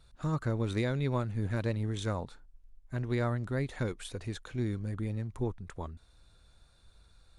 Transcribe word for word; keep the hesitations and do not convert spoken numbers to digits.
Harker was the only one who had any result, and we are in great hopes that his clue may be an important one.